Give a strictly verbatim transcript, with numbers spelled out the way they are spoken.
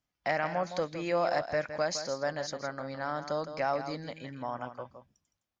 Era molto pio e per questo venne soprannominato Gaudin il monaco.